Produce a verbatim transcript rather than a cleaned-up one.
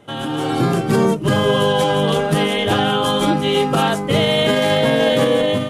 Morrerá onde bater.